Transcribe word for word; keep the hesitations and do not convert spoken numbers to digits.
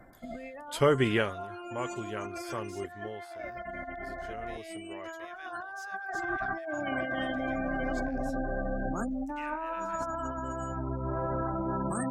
Toby Young, Michael Young's son with Mawson, is a journalist and writer.